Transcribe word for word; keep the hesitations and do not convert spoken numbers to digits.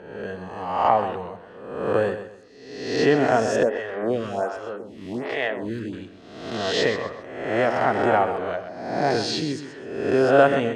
and Hollywood. But Jimmy kind of stepped in and realized, look, we can't really, you know, shake her. We have to kind of get out of the way. She's, there's nothing